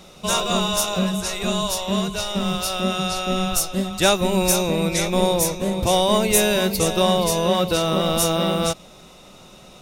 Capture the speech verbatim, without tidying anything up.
نبرز یادم جوونیمو پای تو دادم.